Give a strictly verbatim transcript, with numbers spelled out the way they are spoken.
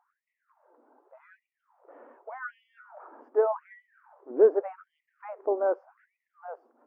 Still visiting faithfulness,